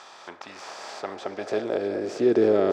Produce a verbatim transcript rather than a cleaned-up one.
som, som det til, øh, siger det her